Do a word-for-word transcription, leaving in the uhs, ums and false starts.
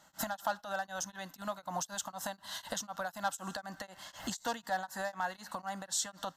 Operación Asfalto del año dos mil veintiuno, que como ustedes conocen es una operación absolutamente histórica en la ciudad de Madrid, con una inversión total